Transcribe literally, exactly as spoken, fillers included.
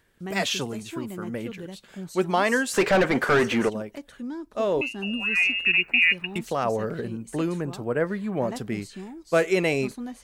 especially true for majors. With minors, they kind of encourage you to like, oh, be flower and bloom into whatever you want to be, but in a